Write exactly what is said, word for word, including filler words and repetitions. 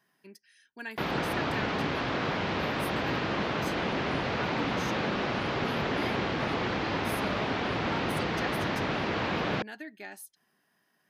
When I first sat down to the also um, suggested to me another guest